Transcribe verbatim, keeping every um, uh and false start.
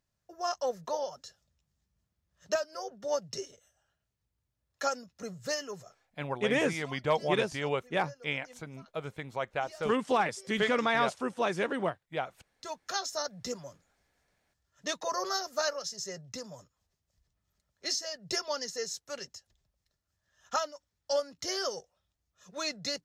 power of God that nobody can prevail over. And we're lazy and we don't want to deal with yeah. ants and other things like that. So fruit flies. Dude, you go to my house, yeah. fruit flies everywhere. Yeah. To cast out demon. The coronavirus is a demon. It's a demon, it's a spirit. And until we detect